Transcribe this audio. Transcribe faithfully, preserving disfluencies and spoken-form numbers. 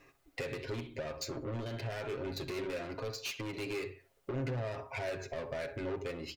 Der Betrieb war zu unrentabel und zudem wären kostspielige Unterhaltsarbeiten notwendig